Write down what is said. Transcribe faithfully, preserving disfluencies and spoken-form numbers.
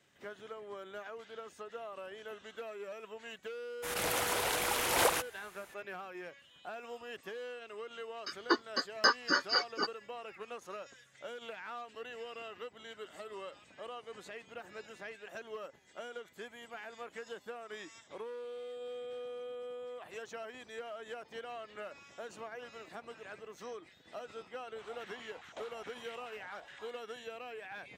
المركز الأول نعود إلى الصدارة إلى البداية ألف ومئتين عن خط النهاية ألف ومئتين واللي واصل لنا شاهين سالم بن مبارك بن نصرة العامري وراغب لي بالحلوة راغب سعيد بن أحمد بن سعيد بالحلوة الاكتبي مع المركز الثاني روح يا شاهين يا يا تيران اسماعيل بن محمد بن عبد الرسول الزدقاني ثلاثية ثلاثية رائعة ثلاثية رائعة